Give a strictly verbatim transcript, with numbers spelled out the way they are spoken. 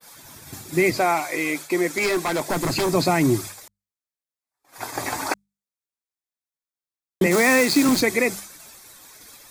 de esa eh, que me piden para los cuatrocientos años. Les voy a decir un secreto.